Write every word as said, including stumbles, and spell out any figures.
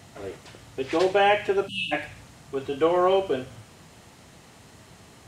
Right. But go back to the back with the door open.